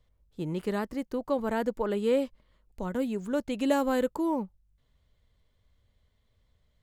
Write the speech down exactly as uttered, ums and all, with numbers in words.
இன்னிக்கு ராத்திரி தூக்கம் வராது போலயே, படம் இவ்ளோ திகிலாவா இருக்கும்?